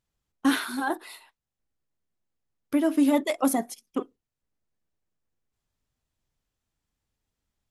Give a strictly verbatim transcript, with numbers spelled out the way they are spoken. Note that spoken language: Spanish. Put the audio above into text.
Ajá, pero fíjate, o sea, si tú-